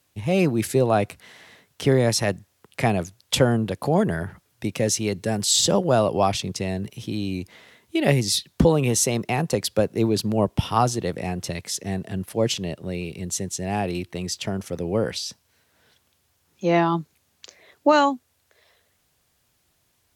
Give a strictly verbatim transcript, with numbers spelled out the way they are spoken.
hey, we feel like Kyrgios had kind of turned a corner because he had done so well at Washington. He, you know, he's pulling his same antics, but it was more positive antics. And unfortunately, in Cincinnati, things turned for the worse. Yeah. Well,